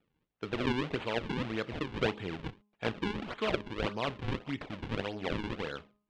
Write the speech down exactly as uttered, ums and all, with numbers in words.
The video link is also on the episode show page, and please subscribe to our Mod YouTube channel while you're there.